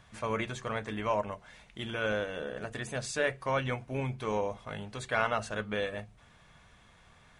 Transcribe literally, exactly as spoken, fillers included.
Il favorito sicuramente il Livorno. Il, la Triestina, se coglie un punto in Toscana, sarebbe